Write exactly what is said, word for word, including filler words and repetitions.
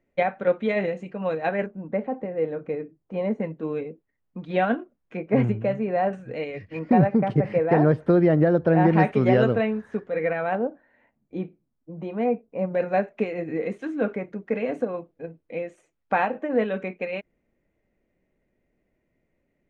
ya propia, de así como de, a ver, déjate de lo que tienes en tu eh, guión, que casi Mm. casi das eh, en cada Que, casa que que lo das, estudian, ya lo traen bien ajá, que ya lo estudiado. traen súper grabado, y dime en verdad que esto es lo que tú crees o eh, es parte de lo que crees.